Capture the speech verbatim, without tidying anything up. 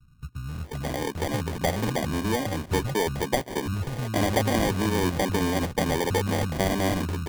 Uh, kind of talking about media and virtual production. And I definitely really something you want to spend a little bit more time on and